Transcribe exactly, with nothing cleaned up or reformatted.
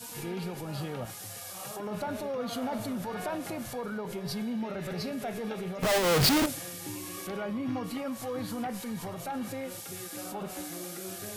de ello conlleva. Por lo tanto, es un acto importante por lo que en sí mismo representa, que es lo que yo acabo de decir, pero al mismo tiempo es un acto importante por